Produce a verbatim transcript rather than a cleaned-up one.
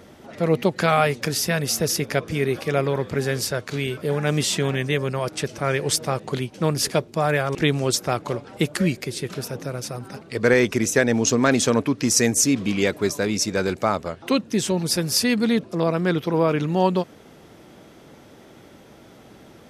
Però tocca ai cristiani stessi capire che la loro presenza qui è una missione, devono accettare ostacoli, non scappare al primo ostacolo. È qui che c'è questa Terra Santa. Ebrei, cristiani e musulmani sono tutti sensibili a questa visita del Papa? Tutti sono sensibili, allora è meglio trovare il modo